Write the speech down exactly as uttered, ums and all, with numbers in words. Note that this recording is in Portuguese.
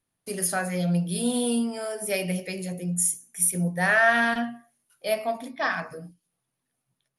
filhos fazem amiguinhos, e aí de repente já tem que se, que se mudar. É complicado.